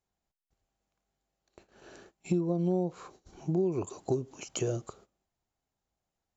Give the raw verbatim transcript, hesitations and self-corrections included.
иванов боже какой пустяк